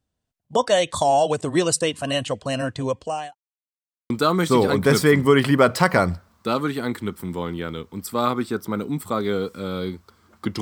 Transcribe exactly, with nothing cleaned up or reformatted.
Book a call with the real estate financial planner to apply. Und da möchte so, ich anknüpfen. Und deswegen würde ich lieber tackern. Da würde ich anknüpfen wollen, Janne. Und zwar habe ich jetzt meine Umfrage äh,